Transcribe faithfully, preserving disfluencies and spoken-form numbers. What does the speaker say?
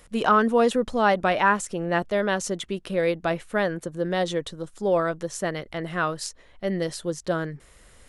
The envoys replied by asking that their message be carried by friends of the measure to the floor of the Senate and House, and this was done.